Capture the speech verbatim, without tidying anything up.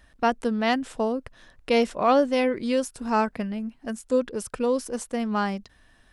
But the menfolk gave all their ears to hearkening, and stood as close as they might.